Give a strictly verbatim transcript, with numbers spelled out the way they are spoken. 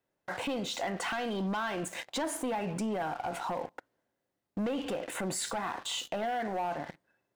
pinched and tiny minds, just the idea of hope. Make it from scratch, air and water.